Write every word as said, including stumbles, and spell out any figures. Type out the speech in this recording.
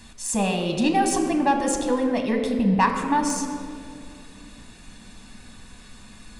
Say, do you know something about this killing that you're keeping back from us?